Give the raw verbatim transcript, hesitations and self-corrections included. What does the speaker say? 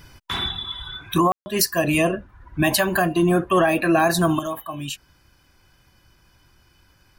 Throughout his career, Mecham continued to write a large number of commissions.